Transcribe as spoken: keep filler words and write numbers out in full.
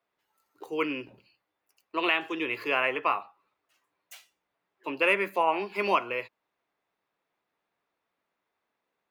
คุณโรงแรมคุณอยู่ในเครืออะไรหรือเปล่าผมจะได้ไปฟ้องให้หมดเลย